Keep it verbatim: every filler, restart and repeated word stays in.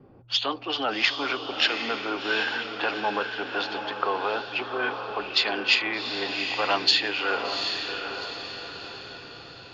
Stąd uznaliśmy, że potrzebne były termometry bezdotykowe, żeby policjanci mieli gwarancję, że